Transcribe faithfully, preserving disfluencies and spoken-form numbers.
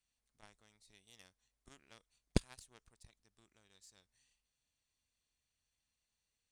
by going to, you know, bootload password protect the bootloader. So